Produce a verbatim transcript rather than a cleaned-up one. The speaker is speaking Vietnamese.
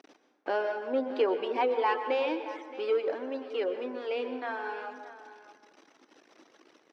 ờ, mình kiểu bị hay bị lạc đấy. Ví dụ như mình kiểu mình lên uh,